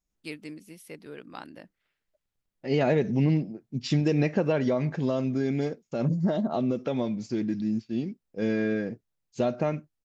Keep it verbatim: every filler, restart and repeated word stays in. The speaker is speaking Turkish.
girdiğimizi hissediyorum ben de. E ya evet, bunun içimde ne kadar yankılandığını sana anlatamam bu söylediğin şeyin. Ee, zaten